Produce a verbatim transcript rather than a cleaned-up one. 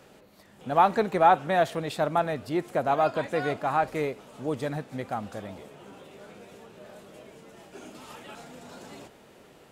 नामांकन के बाद में अश्विनी शर्मा ने जीत का दावा करते हुए कहा कि वो जनहित में काम करेंगे।